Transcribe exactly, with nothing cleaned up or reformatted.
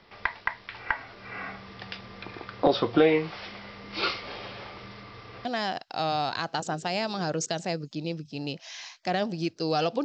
Also playing. Karena uh, atasan saya mengharuskan saya begini-begini. Kadang begitu, walaupun